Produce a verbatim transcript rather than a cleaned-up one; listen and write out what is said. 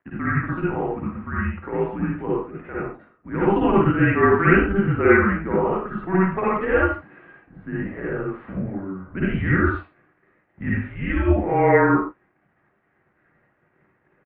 thirty percent off with a free Costly Plus account. We also want to thank our friends in Desiring God for supporting podcasts. They have for many years. If you are